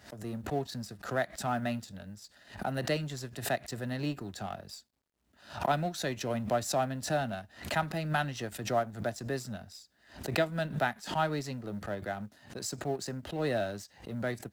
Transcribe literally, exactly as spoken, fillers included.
of the importance of correct tyre maintenance and the dangers of defective and illegal tyres. I'm also joined by Simon Turner, Campaign Manager for Driving for Better Business, the government-backed Highways England programme that supports employers in both the